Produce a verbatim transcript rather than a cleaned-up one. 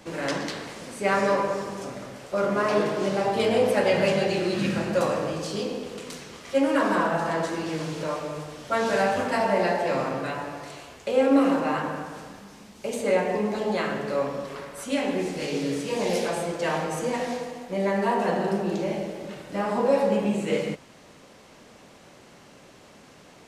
Siamo ormai nella pienezza del regno di Luigi quattordici, che non amava tanto il liuto quanto la chitarra e la chiorba, e amava essere accompagnato sia al risveglio, sia nelle passeggiate, sia nell'andata a dormire da Robert de Bizet.